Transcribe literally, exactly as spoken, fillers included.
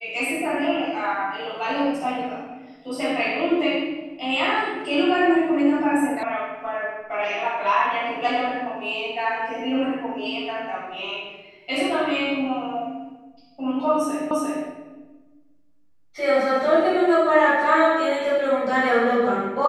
Ese también, ah, el local le gusta ayudar. Entonces pregunten, eh, ah, ¿qué lugares me recomiendan para sentar, para, para, para ir a la playa? ¿Qué playa me recomiendan? ¿Qué río me recomiendan también? Eso también como, como un consejo. Sí, o sea, todo el que venga para acá tiene que preguntarle a un local.